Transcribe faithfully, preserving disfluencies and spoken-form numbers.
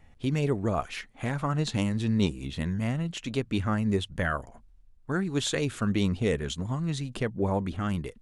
He made a rush, half on his hands and knees, and managed to get behind this barrel, where he was safe from being hit as long as he kept well behind it.